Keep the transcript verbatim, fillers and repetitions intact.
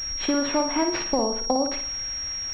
She was from henceforth altogether